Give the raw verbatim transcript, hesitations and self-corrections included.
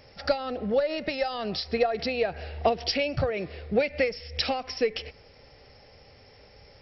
gone way beyond the idea of tinkering with this toxic